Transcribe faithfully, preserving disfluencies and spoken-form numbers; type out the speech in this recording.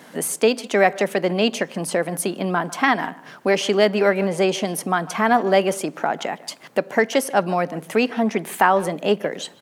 the state director for the Nature Conservancy in Montana, where she led the organization's Montana Legacy Project, the purchase of more than three hundred thousand acres